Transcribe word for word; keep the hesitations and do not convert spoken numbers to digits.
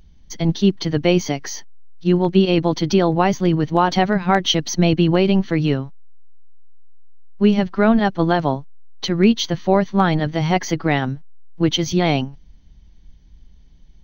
and keep to the basics, you will be able to deal wisely with whatever hardships may be waiting for you. We have grown up a level, to reach the fourth line of the hexagram, which is Yang.